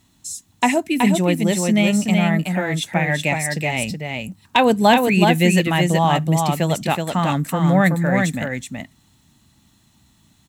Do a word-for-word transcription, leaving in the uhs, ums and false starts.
I hope you've enjoyed, you've enjoyed listening, listening and are encouraged, and are encouraged by our guests today. today. I would love I would for you to visit, you to my, visit blog, my blog, misty phillip dot com, for more encouragement. For more encouragement.